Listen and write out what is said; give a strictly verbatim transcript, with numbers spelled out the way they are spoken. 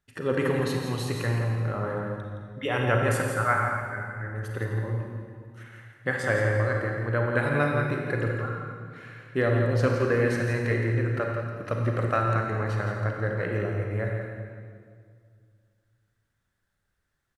Lebih ke musik-musik yang, eee, dianggapnya seksara mainstream ya sayang banget ya, mudah-mudahanlah nanti ke depan yang unsur budaya seni yang kayak gini tetap tetap dipertahankan di masyarakat biar nggak hilang ini ya.